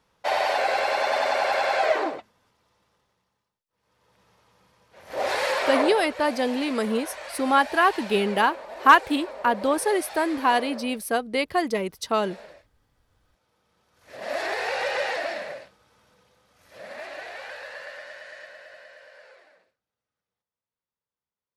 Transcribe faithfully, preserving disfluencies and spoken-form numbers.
कहियो एतय जङ्गली महिष, सुमात्राक गैंडा, हाथी आ दोसर स्तनधारी जीवसभ देखल जाइत छल।